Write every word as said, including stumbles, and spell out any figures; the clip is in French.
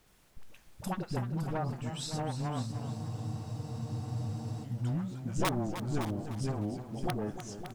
trente pour boulevard du cent douze, douze zéro zéro zéro Rodez.